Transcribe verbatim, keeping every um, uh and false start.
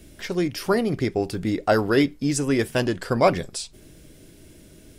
actually training people to be irate, easily offended curmudgeons.